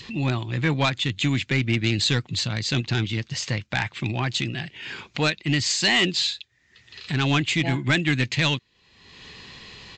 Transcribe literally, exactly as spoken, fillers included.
Well, if you watch a Jewish baby being circumcised, sometimes you have to stay back from watching that. But in a sense, and I want you yeah. to render the tale